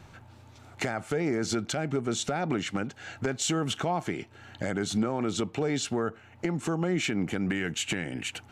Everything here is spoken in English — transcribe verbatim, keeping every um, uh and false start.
Cafe is a type of establishment that serves coffee and is known as a place where information can be exchanged.